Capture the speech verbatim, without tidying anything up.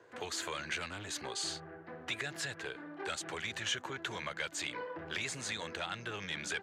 anspruchsvollen Journalismus. Die Gazette, das politische Kulturmagazin. Lesen Sie unter anderem im September